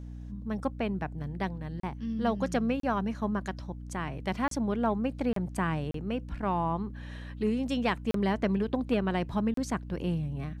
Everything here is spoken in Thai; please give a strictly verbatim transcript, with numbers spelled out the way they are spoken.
มันก็เป็นแบบนั้นดังนั้นแหละเราก็จะไม่ยอมให้เขามากระทบใจแต่ถ้าสมมุติเราไม่เตรียมใจไม่พร้อมหรือจริงๆอยากเตรียมแล้วแต่ไม่รู้ต้องเตรียมอะไรเพราะไม่รู้จักตัวเองอย่างเงี้ย